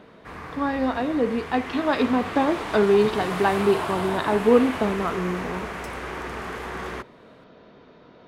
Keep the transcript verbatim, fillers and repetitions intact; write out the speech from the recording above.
Oh my god, are you legit? I cannot. If my parents arrange like blind date for me, I won't turn up, you know.